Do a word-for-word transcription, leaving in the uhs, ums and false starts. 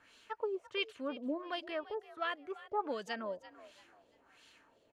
यहाँको street food मुम्बईको एउटा स्वादिष्ट भोजन हो।